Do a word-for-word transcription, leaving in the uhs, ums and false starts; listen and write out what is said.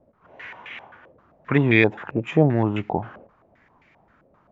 привет, включи музыку